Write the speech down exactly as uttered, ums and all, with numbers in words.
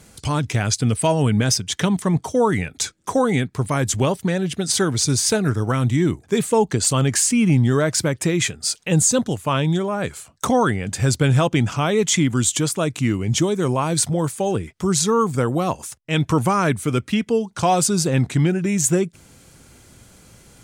Podcast and the following message come from Corient. Corient provides wealth management services centered around you. They focus on exceeding your expectations and simplifying your life. Corient has been helping high achievers just like you enjoy their lives more fully, preserve their wealth, and provide for the people, causes, and communities they